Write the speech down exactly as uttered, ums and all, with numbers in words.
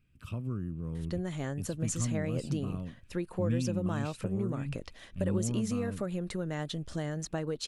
Road, in the hands of Missus Harriet Dean, three quarters of a mile from Newmarket, but it was easier for him to imagine plans by which